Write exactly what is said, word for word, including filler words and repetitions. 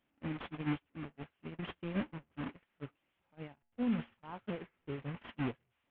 Menschen, die nicht im Berufsleben stehen, und die ist wirklich teuer. Ohne Frage ist Bildung schwierig.